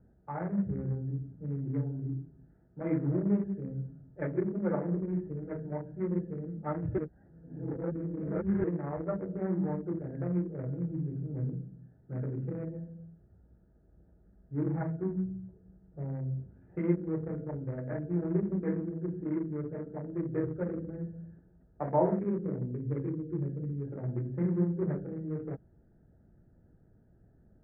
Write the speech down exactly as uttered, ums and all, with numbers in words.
I am here only in India only. My room is same. Everything around me is same. Atmosphere is same. I'm still. Now the person who wants to Canada is earning, he is making money. Matter which you have to um, save yourself from that, and the only thing that is going to save yourself from the discouragement about your surroundings, that is going to happen in your surroundings. Things going to happen in your surroundings.